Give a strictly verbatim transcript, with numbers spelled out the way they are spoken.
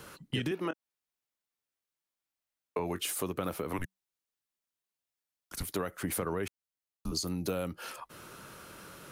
You did mention, which for the benefit of Active Directory Federation, and um,